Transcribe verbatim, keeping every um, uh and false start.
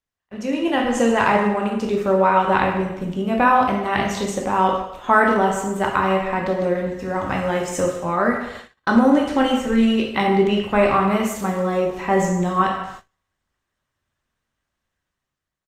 I'm doing an episode that I've been wanting to do for a while that I've been thinking about, and that is just about hard lessons that I have had to learn throughout my life so far. I'm only twenty-three, and to be quite honest, my life has not